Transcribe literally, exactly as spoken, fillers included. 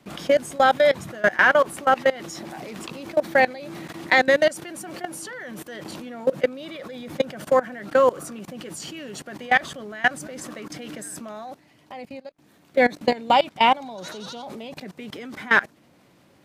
The kids love it, the adults love it, it's eco-friendly. And then there's been some concerns that, you know, immediately you think of four hundred goats and you think it's huge, but the actual land space that they take is small. And if you look, they're, they're light animals, they don't make a big impact